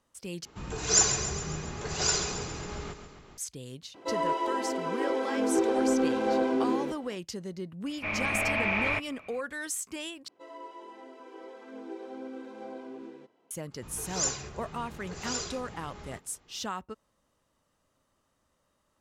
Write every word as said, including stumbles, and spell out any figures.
Stage. Stage to the first real-life store stage, all the way to the did we just hit a million orders stage? Scent itself or offering outdoor outfits, shop